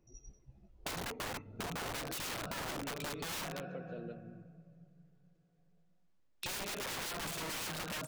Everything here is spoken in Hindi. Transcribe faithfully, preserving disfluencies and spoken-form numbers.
चल रहा है